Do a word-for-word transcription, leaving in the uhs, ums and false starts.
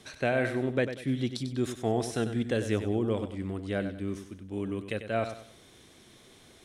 Carthage ont battu l'équipe de France un but à zéro lors du mondial de football au Qatar.